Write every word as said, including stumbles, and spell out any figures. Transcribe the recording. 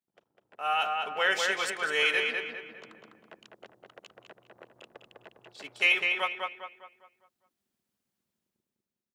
Uh, where, where she was she created. created. She came, came from...